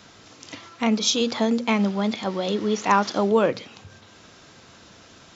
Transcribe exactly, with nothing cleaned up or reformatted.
And she turned and went away without a word.